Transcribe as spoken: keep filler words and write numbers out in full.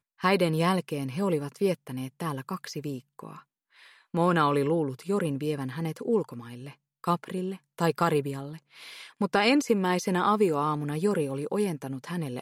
Häiden jälkeen he olivat viettäneet täällä kaksi viikkoa. Moona oli luullut Jorin vievän hänet ulkomaille, Caprille tai Karibialle, mutta ensimmäisenä avioaamuna Jori oli ojentanut hänelle